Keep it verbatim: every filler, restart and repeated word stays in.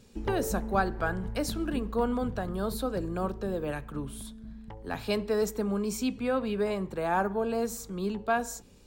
de Zacualpan es un rincón montañoso del norte de Veracruz. La gente de este municipio vive entre árboles, milpas